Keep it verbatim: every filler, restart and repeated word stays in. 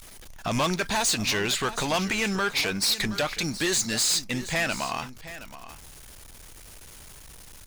Among the passengers were Colombian merchants conducting business in Panama.